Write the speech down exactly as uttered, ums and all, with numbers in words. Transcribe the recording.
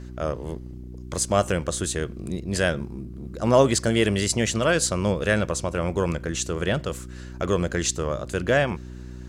просматриваем, по сути, не знаю, аналогии с конвейерами здесь не очень нравятся, но реально просматриваем огромное количество вариантов, огромное количество отвергаем.